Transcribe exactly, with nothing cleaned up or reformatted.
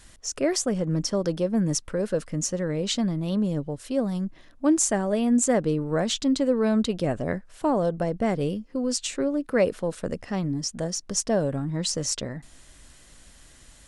Scarcely had Matilda given this proof of consideration and amiable feeling when Sally and Zebby rushed into the room together, followed by Betty, who was truly grateful for the kindness thus bestowed on her sister.